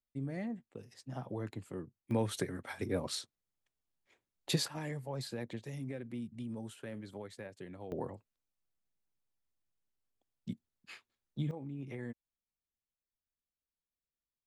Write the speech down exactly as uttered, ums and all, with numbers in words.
man, but it's not working for most everybody else. Just hire voice actors. They ain't got to be the most famous voice actor in the whole world. You, you don't need Aaron.